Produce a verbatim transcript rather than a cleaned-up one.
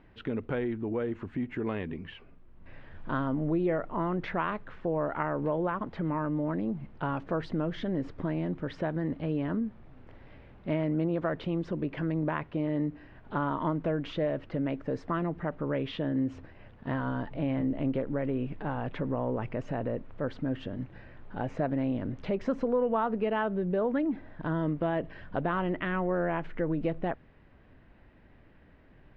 It's going to pave the way for future landings. Um, we are on track for our rollout tomorrow morning. Uh, first motion is planned for seven A M and many of our teams will be coming back in uh, on third shift to make those final preparations uh, and, and get ready uh, to roll, like I said, at first motion. Uh, seven A M Takes us a little while to get out of the building, um, but about an hour after we get that